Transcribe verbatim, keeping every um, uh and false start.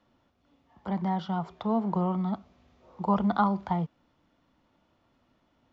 продажа авто в горно алтайске